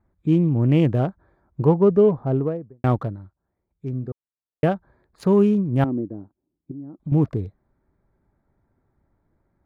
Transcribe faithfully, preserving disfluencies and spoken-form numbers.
ᱤᱧ ᱢᱚᱱᱮᱭᱮᱫᱟ ᱜᱚᱜᱚ ᱫᱚ ᱦᱟᱞᱩᱣᱟᱭ ᱵᱮᱱᱟᱣ ᱠᱟᱱᱟ ᱾ ᱤᱧ ᱫᱚ ᱩᱱᱤᱭᱟᱜ ᱥᱚ ᱤᱧ ᱧᱟᱢ ᱮᱫᱟ ᱤᱧᱟᱜ ᱢᱩ ᱛᱮ ᱾